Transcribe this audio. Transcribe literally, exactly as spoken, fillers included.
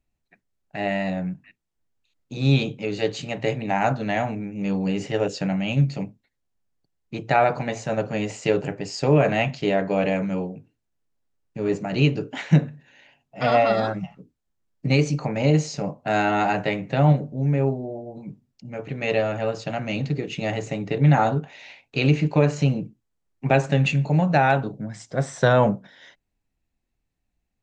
É, e eu já tinha terminado, né, o meu ex-relacionamento e tava começando a conhecer outra pessoa, né, que agora é o meu, meu ex-marido. Aham. Nesse começo, ah, até então, o meu, o meu primeiro relacionamento, que eu tinha recém terminado, ele ficou assim, bastante incomodado com a situação.